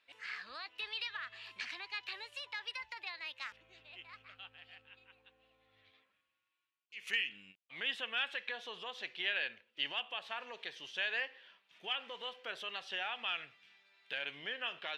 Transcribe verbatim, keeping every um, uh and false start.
終わってみればなかなか楽しい旅だったではないか。Y fin. A mí se me hace que esos dos se quieren y va a pasar lo que sucede cuando dos personas se aman. Terminan cal